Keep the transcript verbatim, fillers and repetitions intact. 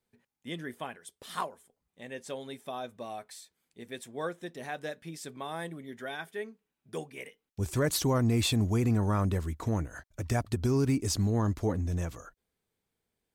The Injury Finder is powerful, and it's only five bucks. If it's worth it to have that peace of mind when you're drafting, go get it. With threats to our nation waiting around every corner, adaptability is more important than ever.